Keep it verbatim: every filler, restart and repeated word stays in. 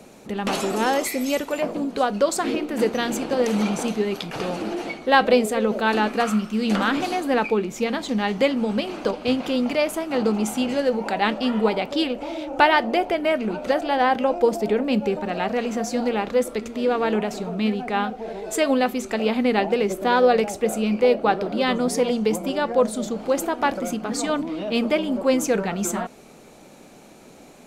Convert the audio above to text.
de la madrugada de este miércoles junto a dos agentes de tránsito del municipio de Quito. La prensa local ha transmitido imágenes de la Policía Nacional del momento en que ingresa en el domicilio de Bucarán en Guayaquil para detenerlo y trasladarlo posteriormente para la realización de la respectiva valoración médica. Según la Fiscalía General del Estado, al expresidente ecuatoriano se le investiga por su supuesta participación en delincuencia organizada.